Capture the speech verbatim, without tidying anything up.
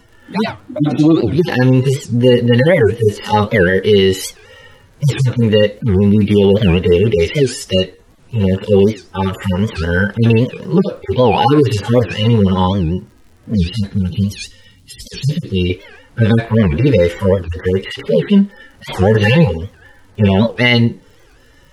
Yeah, absolutely. Yeah, I mean, this, the, the narrative is how error is, is something that I mean, we deal with on a daily basis, that, you know, it's always out front and center. I mean, look, people, I was as hard as anyone on these specifically, but back when we do that for the Great Situation, as hard as anyone, you know, and